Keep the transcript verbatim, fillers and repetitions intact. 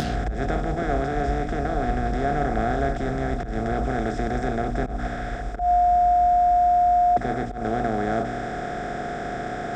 Eso tampoco digamos es así que no, en un día normal aquí en mi habitación voy a poner los Tigres del Norte, no. Que cuando bueno voy a